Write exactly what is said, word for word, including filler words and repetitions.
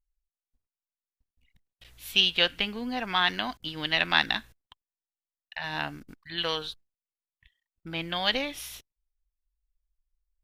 Sí, yo tengo un hermano y una hermana. Am, los menores